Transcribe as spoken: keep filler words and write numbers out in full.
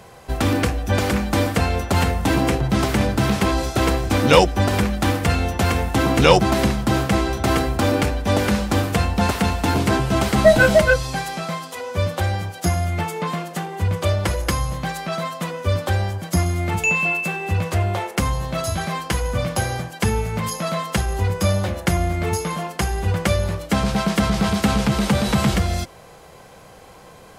Nope. Nope.